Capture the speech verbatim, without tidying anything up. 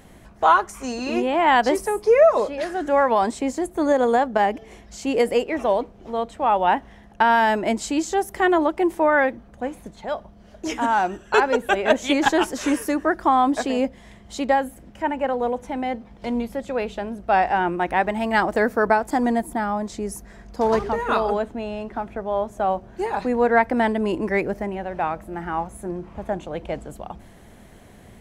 Foxy. Yeah. This, she's so cute. She is adorable, and she's just a little love bug. She is eight years old, a little Chihuahua, um, and she's just kind of looking for a place to chill. Um, obviously, she's yeah. just she's super calm. Okay. She she does kind of get a little timid in new situations, but um, like I've been hanging out with her for about ten minutes now, and she's totally Calm comfortable down. with me and comfortable. So yeah. we would recommend a meet and greet with any other dogs in the house and potentially kids as well.